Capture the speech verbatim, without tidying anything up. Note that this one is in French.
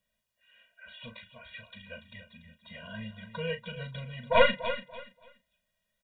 Elle s'occupe à faire du navigateur du terrain et de collecte de données.